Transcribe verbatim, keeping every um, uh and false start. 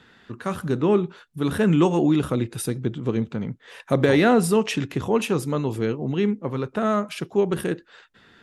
כל כך גדול, ולכן לא ראוי לך להתעסק בדברים קטנים. הבעיה הזאת של ככל שהזמן עובר, אומרים, אבל אתה שקוע בחטא.